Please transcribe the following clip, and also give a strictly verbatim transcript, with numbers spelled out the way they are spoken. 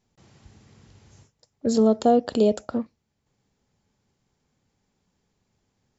золотая клетка